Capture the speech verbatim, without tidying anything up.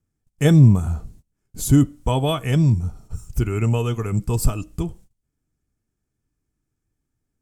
M. Suppa var M. Tror de hadde glemt å selte.